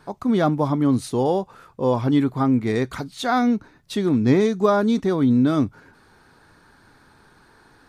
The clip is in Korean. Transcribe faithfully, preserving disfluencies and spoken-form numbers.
조금 양보하면서 어, 한일 관계에 가장 지금 내관이 되어 있는